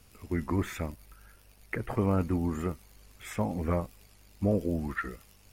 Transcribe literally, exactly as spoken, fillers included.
Rue Gossin, quatre-vingt-douze, cent vingt Montrouge